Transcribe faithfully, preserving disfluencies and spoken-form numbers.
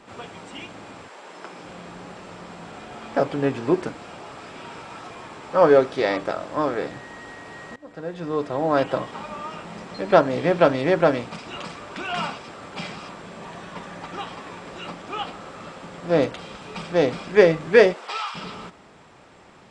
É o torneio de luta? Vamos ver o que é então, vamos ver. O torneio de luta, vamos lá então. Vem pra mim, vem pra mim, vem pra mim. Vem, vem, vem, vem.